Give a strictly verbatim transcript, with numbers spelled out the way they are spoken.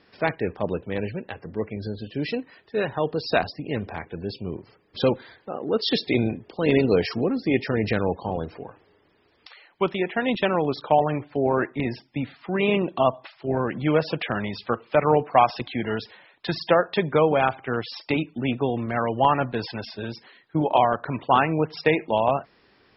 effective public management at the Brookings Institution to help assess the impact of this move. So uh, let's just, in plain English, what is the Attorney General calling for? What the Attorney General is calling for is the freeing up for U S attorneys, for federal prosecutors, to start to go after state legal marijuana businesses who are complying with state law